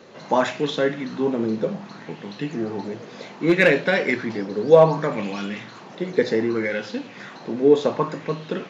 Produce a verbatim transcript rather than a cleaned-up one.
Passport size की दो नवीनतम फोटो, ठीक वो हो गई। एक रहता है एफिडेविट, वो आप अपना बनवा लें, ठीक कचहरी वगैरह से, तो वो शपथ पत्र